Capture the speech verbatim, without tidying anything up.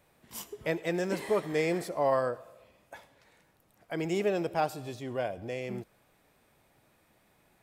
And, and in this book, names are, I mean, even in the passages you read, names